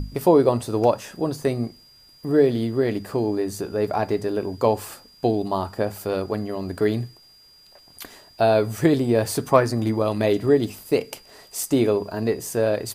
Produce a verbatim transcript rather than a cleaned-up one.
Before we go on to the watch, one thing really, really cool is that they've added a little golf ball marker for when you're on the green. Uh, really uh, surprisingly well made, really thick steel, and it's, uh, it's